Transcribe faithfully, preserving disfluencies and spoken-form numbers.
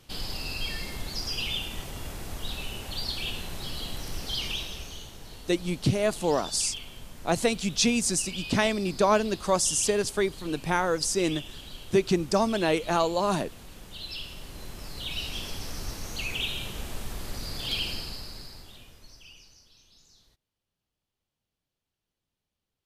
that you care for us. I thank you, Jesus, that you came and you died on the cross to set us free from the power of sin that can dominate our life.